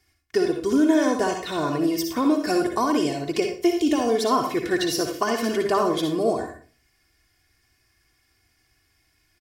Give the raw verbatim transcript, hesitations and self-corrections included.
Go to Blue Nile dot com and use promo code AUDIO to get fifty dollars off your purchase of five hundred dollars or more.